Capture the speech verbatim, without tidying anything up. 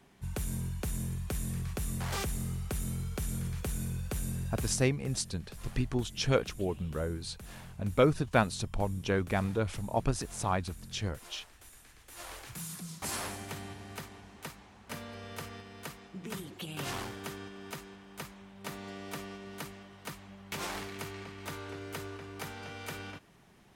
At the same instant, the People's Churchwarden rose, and both advanced upon Joe Gander from opposite sides of the church. Begin.